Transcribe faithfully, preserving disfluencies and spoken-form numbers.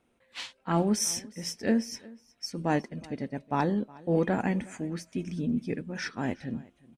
Aus ist es, sobald entweder der Ball oder ein Fuß die Linie überschreiten.